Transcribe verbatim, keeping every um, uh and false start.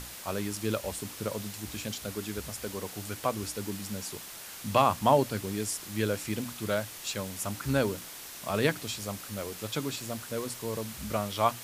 ale jest wiele osób, które od dwa tysiące dziewiętnastego roku wypadły z tego biznesu. Ba, mało tego, jest wiele firm, które się zamknęły. Ale jak to się zamknęły? Dlaczego się zamknęły, skoro branża